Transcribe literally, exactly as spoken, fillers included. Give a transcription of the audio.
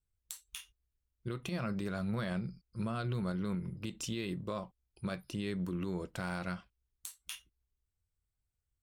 Lutino dyel angwen ma alum alum gitye i bok ma tye bulu otara.